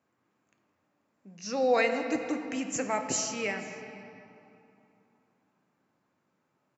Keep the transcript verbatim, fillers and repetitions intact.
джой ну ты тупица вообще